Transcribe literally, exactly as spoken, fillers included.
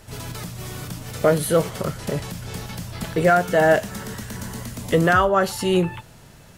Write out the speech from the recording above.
Brazil. Okay. I got that. And now I see